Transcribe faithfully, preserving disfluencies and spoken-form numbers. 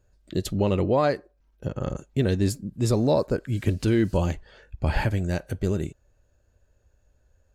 it's one and a white. Uh, you know, there's there's a lot that you can do by by having that ability.